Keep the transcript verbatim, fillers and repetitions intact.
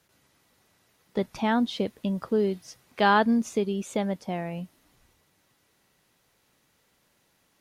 The township includes Garden City Cemetery.